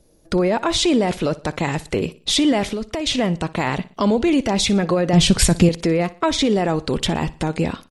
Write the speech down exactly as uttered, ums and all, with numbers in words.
Támogatója a Schiller Flotta Kft. Schiller Flotta és Rendtakár, a mobilitási megoldások szakértője, a Schiller Autó családtagja.